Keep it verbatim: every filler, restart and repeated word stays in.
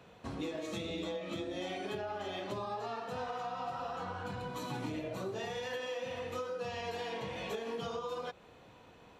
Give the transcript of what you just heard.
El știe cât de grea e boala ta. E putere, putere în Dumnezeu.